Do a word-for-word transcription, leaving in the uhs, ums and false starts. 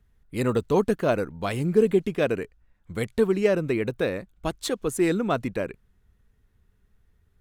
என்னோட தோட்டக்காரர் பயங்கர கெட்டிக்காரரு, வெட்ட வெளியா இருந்த இடத்த பச்சப்பசேல்னு மாத்திட்டாரு.